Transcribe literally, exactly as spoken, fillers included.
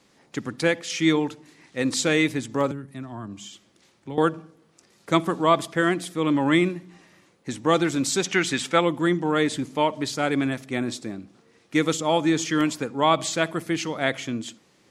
to protect, shield, and save his brother in arms. Lord, comfort Rob's parents, Phil and Maureen, his brothers and sisters, his fellow Green Berets who fought beside him in Afghanistan. Give us all the assurance that Rob's sacrificial actions